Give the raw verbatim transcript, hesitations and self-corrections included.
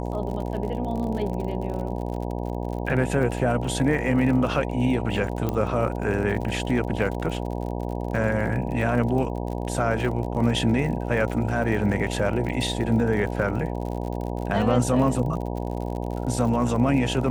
adım atabilirim. Onunla ilgileniyorum. Evet evet yani bu sene eminim daha iyi yapacaktır, daha e, güçlü yapacaktır. E, yani bu sadece bu konu için değil, hayatın her yerinde geçerli, bir iş yerinde de geçerli. Yani ben Evet, zaman evet. zaman zaman zaman yaşadım.